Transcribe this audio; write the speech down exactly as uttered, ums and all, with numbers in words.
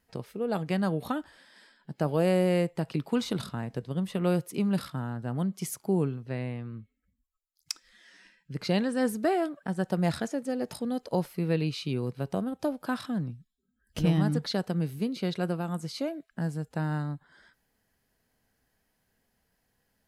או אפילו לארגן ארוחה, אתה רואה את הקלקול שלך, את הדברים שלא יוצאים לך, זה המון תסכול, ו... וכשאין לזה הסבר, אז אתה מייחס את זה לתכונות אופי ולאישיות, ואתה אומר, טוב, ככה אני. כן. לעומת זה, כשאתה מבין שיש לדבר הזה שם, אז אתה...